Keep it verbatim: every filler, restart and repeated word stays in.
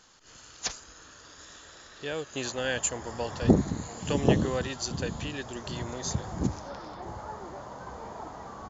Я вот не знаю, о чем поболтать. Кто мне говорит, затопили другие мысли.